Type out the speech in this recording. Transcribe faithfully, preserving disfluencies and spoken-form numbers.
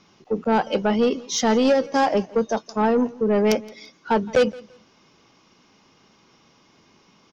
ގާ އެބަހި ޝަރީޢަތާ އެއްގޮތަށް ޤާއިމުކުރެވޭ ޙައްދެއް